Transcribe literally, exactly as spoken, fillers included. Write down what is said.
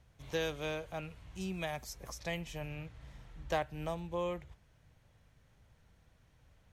There were an Emacs extension that numbered